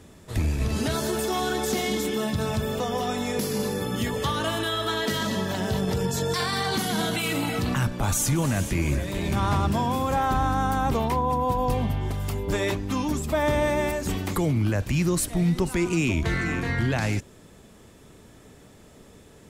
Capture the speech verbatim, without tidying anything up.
Nothing's gonna change my love for you. You ought to know by now how much I love you. Apasionate. Enamorado de tus besos. Con latidos punto pe, la